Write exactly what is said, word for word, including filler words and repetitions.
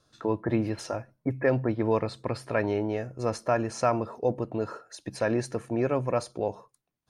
кризиса и темпы его распространения застали самых опытных специалистов мира врасплох.